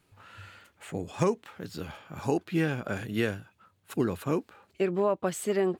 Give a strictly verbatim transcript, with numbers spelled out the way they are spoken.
for hope. It's a hope year, a year full of hope. Ir buvo pasirink,